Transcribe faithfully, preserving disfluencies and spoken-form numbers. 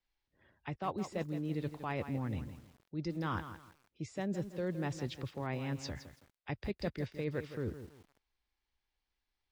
I thought we said we needed a quiet morning. We did not. He sends a third message before I answer. I picked up your favorite fruit.